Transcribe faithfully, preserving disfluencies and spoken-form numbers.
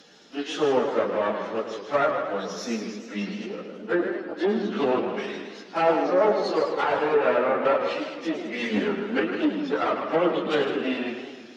Be short about what's trapped on seems to be. But this code base has also added another fifty billion, making it approximately